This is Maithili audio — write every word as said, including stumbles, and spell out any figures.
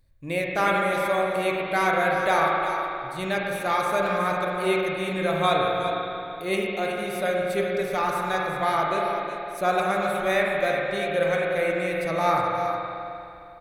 नेतामे सँ एकटा रड्डा, जिनक शासन मात्र एक दिन रहल, एहि अति संक्षिप्त शासनक बाद सलहन स्वयं गद्दी ग्रहण कयने छलाह।